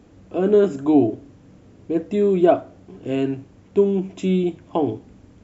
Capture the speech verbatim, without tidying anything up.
Ernest Goh Matthew Yap and Tung Chye Hong